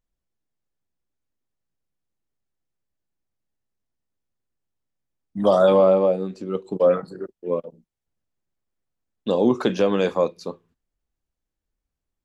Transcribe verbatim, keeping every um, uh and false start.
Vai, vai, vai, non ti preoccupare, non ti preoccupare. No, Hulk già me l'hai fatto.